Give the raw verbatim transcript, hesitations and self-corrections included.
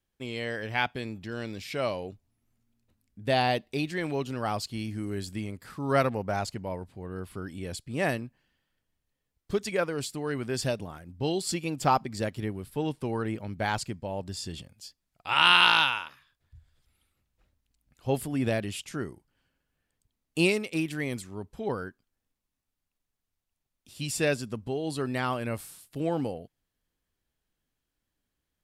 the air, it happened during the show, that Adrian Wojnarowski, who is the incredible basketball reporter for E S P N, put together a story with this headline: Bulls seeking top executive with full authority on basketball decisions. Ah! Hopefully that is true. In Adrian's report, he says that the Bulls are now in a formal